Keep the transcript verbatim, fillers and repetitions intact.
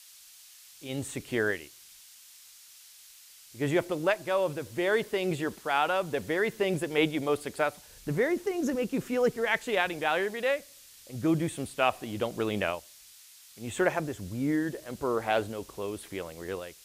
insecurity. Because you have to let go of the very things you're proud of, the very things that made you most successful, the very things that make you feel like you're actually adding value every day, and go do some stuff that you don't really know. And you sort of have this weird emperor has no clothes feeling where you're like,